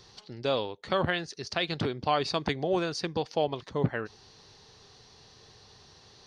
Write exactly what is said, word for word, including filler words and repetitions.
Often, though, coherence is taken to imply something more than simple formal coherence.